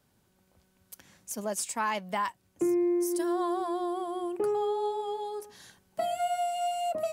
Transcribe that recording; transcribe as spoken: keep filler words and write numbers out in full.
So let's try that. Stone cold baby.